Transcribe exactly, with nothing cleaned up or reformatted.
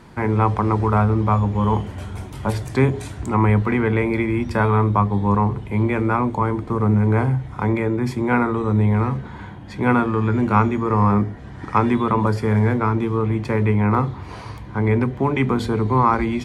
என்னலாம் பண்ணக்கூடாதுன்னு பார்க்க போகிறோம். ஃபஸ்ட்டு நம்ம எப்படி வெள்ளையங்கிரி ரீச் ஆகலான்னு பார்க்க போகிறோம். எங்கே இருந்தாலும் கோயம்புத்தூர் வந்துடுங்க. அங்கேருந்து சிங்காநல்லூர் வந்தீங்கன்னா சிங்காநல்லூர்லேருந்து காந்திபுரம் காந்திபுரம் பஸ் ஏறுங்க. காந்திபுரம் ரீச் ஆகிட்டிங்கன்னா அங்கேருந்து பூண்டி பஸ் இருக்கும். ஆறு ஈஸ்ட்